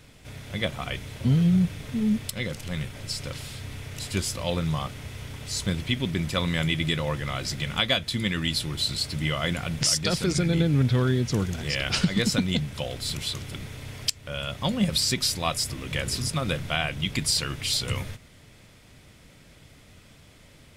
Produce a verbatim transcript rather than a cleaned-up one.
I got hide. Mm-hmm. I got plenty of that stuff. It's just all in my smithy. People have been telling me I need to get organized again. I got too many resources to be. I, I, I Stuff guess isn't in inventory, it's organized. Yeah, I guess I need vaults or something. Uh, I only have six slots to look at, so it's not that bad. You could search, so...